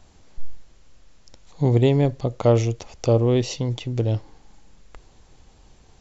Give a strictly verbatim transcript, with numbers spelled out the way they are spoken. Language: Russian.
время покажет второе сентября